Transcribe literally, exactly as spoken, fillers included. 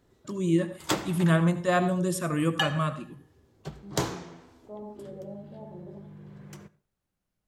tu vida y finalmente darle un desarrollo pragmático.